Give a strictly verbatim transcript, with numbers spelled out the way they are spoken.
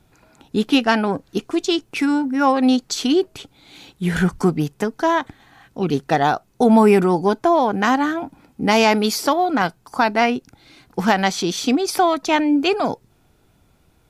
生きがの育児休業について喜びとか売りから思いることをならん悩みそうな課題お話ししみそうちゃんでの